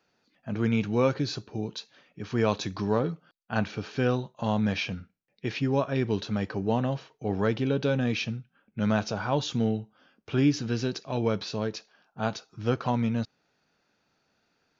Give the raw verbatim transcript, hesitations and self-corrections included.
And we need worker support if we are to grow and fulfill our mission. If you are able to make a one-off or regular donation, no matter how small, please visit our website at the communist